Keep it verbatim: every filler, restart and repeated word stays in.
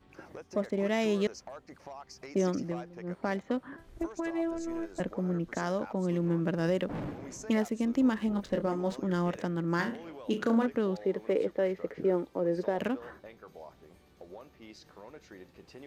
Posterior a ello, de un lumen falso que puede o no estar comunicado con el lumen verdadero. En la siguiente imagen observamos una aorta normal y cómo al producirse esta disección o desgarro,